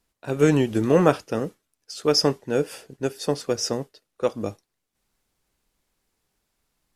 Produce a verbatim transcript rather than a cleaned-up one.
Avenue de Montmartin, soixante-neuf, neuf cent soixante Corba